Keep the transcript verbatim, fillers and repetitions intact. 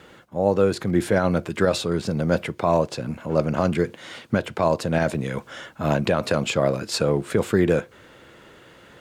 All those can be found at the Dresslers in the Metropolitan, eleven hundred Metropolitan Avenue uh, in downtown Charlotte. So feel free to